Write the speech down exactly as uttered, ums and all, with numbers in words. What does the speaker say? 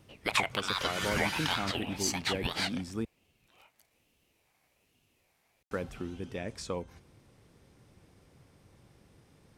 As a fireball, you can counter Evil Eject and easily spread through the deck, so